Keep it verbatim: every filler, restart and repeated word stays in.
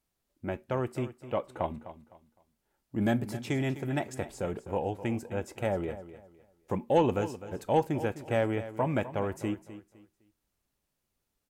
Meddoherty dot com. Remember to tune in for the next episode of All Things Urticaria. From all of us at All Things Urticaria from Meddoherty,